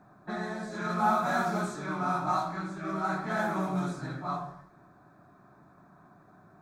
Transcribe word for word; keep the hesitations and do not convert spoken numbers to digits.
Sur la berge, sur la barque, sur laquelle on ne sait pas